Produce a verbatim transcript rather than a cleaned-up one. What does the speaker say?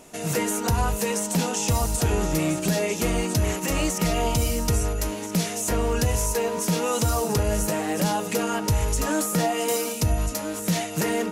This life is too short to be playing these games, so listen to the words that I've got to say, then